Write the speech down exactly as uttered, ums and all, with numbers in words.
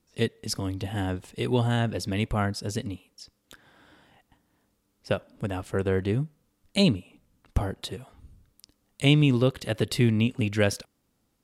it is going to have, it will have as many parts as it needs. So, without further ado, Amy, part two. Amy looked at the two neatly dressed